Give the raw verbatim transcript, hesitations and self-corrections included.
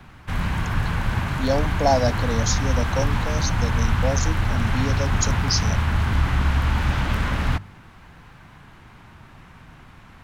Hi ha un pla de creació de conques de dipòsit en via d'execució.